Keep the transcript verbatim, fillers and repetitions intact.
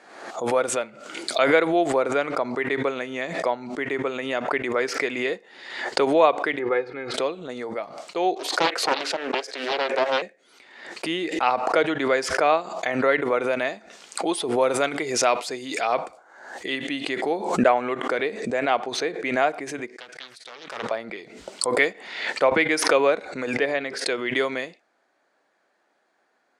Version, अगर वो version compatible नहीं है कंपेटेबल नहीं है आपके डिवाइस के लिए तो वो आपके डिवाइस में इंस्टॉल नहीं होगा। तो उसका एक सॉल्यूशन बेस्ट ये रहता है कि आपका जो डिवाइस का एंड्रॉयड वर्जन है उस वर्जन के हिसाब से ही आप ए पी के को डाउनलोड करें, देन आप उसे बिना किसी दिक्कत के इंस्टॉल कर पाएंगे। ओके, टॉपिक इस कवर, मिलते हैं नेक्स्ट वीडियो में।